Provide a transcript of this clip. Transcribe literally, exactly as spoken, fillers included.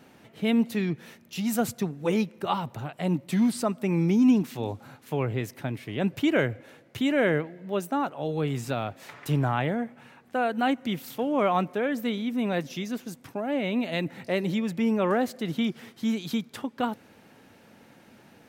him to, Jesus to wake up and do something meaningful for his country. And Peter, Peter was not always a denier. The night before, on Thursday evening, as Jesus was praying and, and he was being arrested, he, he, he took up